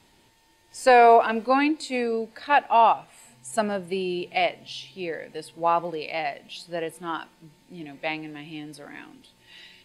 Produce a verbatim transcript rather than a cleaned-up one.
So I'm going to cut off some of the edge here, this wobbly edge, so that it's not, you know, banging my hands around.